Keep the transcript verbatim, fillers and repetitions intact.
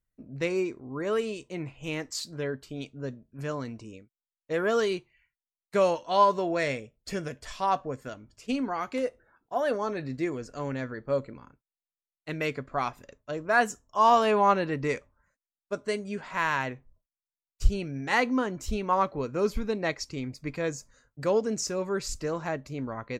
they really enhance their team, the villain team. They really go all the way to the top with them. Team Rocket, all they wanted to do was own every Pokemon and make a profit. Like, that's all they wanted to do. But then you had Team Magma and Team Aqua. Those were the next teams, because Gold and Silver still had Team Rocket.